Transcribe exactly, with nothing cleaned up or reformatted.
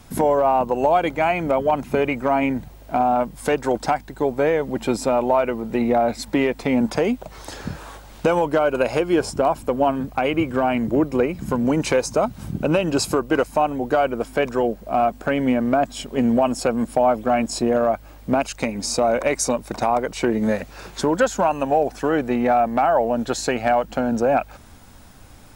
For uh, the lighter game, the one thirty grain uh, Federal Tactical there, which is uh, loaded with the uh, Spear T N T. Then we'll go to the heavier stuff, the one eighty grain Woodley from Winchester, and then just for a bit of fun we'll go to the Federal uh, Premium Match in one seventy-five grain Sierra Match Kings, so excellent for target shooting there. So we'll just run them all through the uh, Marrell and just see how it turns out.